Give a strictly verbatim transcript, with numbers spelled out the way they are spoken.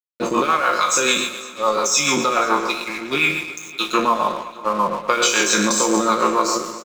Удари, а цей, ці удари, які були, зокрема, перший це масовий удар